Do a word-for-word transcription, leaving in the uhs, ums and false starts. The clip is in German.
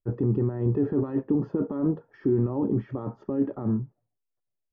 Er gehört dem Gemeindeverwaltungsverband Schönau im Schwarzwald an.